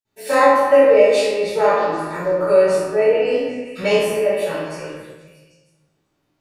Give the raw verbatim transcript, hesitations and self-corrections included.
The fact that the reaction is rapid and occurs readily makes it attractive.